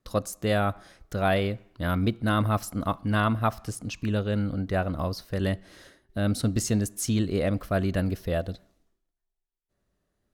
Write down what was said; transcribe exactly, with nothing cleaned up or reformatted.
trotz der drei ja, mit namhaftesten, namhaftesten Spielerinnen und deren Ausfälle ähm, so ein bisschen das Ziel E M-Quali dann gefährdet.